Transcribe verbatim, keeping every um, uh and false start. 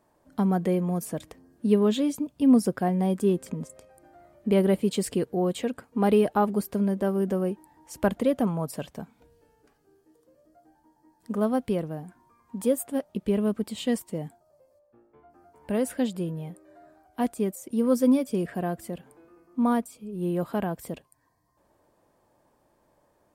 Амадей Моцарт. Его жизнь и музыкальная деятельность. Биографический очерк Марии Августовны Давыдовой с портретом Моцарта. Глава первая. Детство и первое путешествие. Происхождение. Отец, его занятия и характер. Мать, ее характер.